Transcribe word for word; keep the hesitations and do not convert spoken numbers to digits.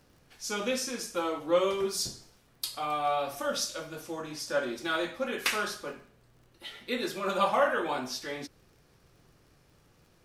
So this is the Rose uh, first of the forty studies. Now they put it first, but it is one of the harder ones, strange.